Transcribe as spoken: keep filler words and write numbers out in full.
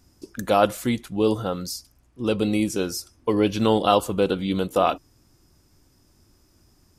Gottfried Wilhelm Leibniz's "Original Alphabet of Human Thought".